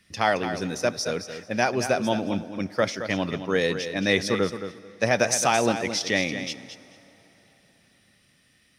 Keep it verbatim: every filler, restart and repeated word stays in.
entirely was in this episode, and that was that moment when, when Crusher came onto the bridge, and they sort of, they had that silent exchange.